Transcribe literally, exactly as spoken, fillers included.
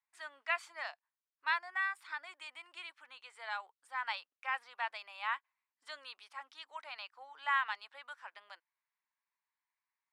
जोंगासिनो मानोना सानै दैदेनगिरिफोरनि गेजेराव जानाय गाज्रि बादायनाया जोंनि बिथांखि गथायनायखौ लामानिफ्राय बोखारदोंमोन।